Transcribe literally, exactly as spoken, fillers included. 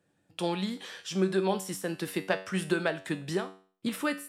ton lit, je me demande si ça ne te fait pas plus de mal que de bien. Il faut être